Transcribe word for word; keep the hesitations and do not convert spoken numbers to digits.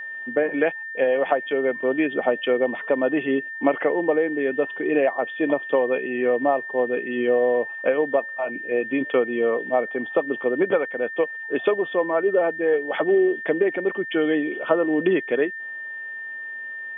leh waxaa jooga booliis, waxaa jooga maxkamadihii. Marka u malaynayo dadku inay cabsi naftooda iyo maalkooda iyo ay u baqaan diintooda iyo maaragtay mustaqbalkooda. midada kaleeto isagu Soomaalida hadee waxbuu kambeynka markuu joogay hadal uu dhihi karay